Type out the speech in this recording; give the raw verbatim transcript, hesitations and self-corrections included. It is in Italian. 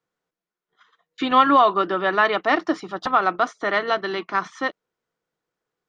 Fino al luogo dove all'aria aperta si faceva la basterella delle casse